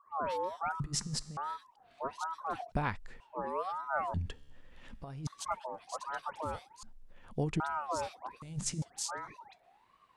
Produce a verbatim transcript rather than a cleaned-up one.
business back and by his order fancy